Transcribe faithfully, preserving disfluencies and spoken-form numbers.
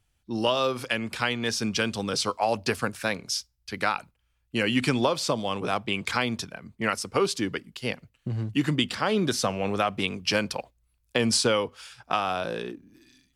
love and kindness and gentleness are all different things to God. You know, you can love someone without being kind to them. You're not supposed to, but you can. Mm-hmm. You can be kind to someone without being gentle. And so uh,